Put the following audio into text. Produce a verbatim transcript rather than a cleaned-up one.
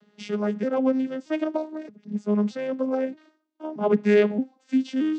Shit like that, I wasn't even thinking about it. You feel what I'm saying? But like, um, I would damn features.